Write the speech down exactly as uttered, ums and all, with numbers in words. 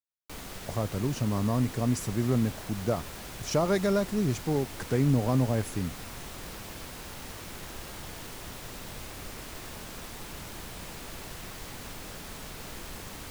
תלוש, המאמר נקרא מסביב לנקודה. אפשר רגע להקריא? יש פה קטעים נורא נורא יפים.